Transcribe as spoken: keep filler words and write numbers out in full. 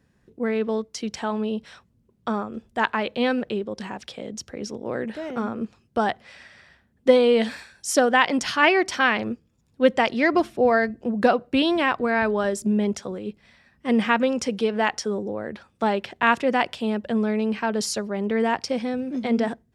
were able to tell me um, that I am able to have kids, praise the Lord. Um, but they, so that entire time with that year before, go, being at where I was mentally and having to give that to the Lord, like after that camp and learning how to surrender that to him mm-hmm. and to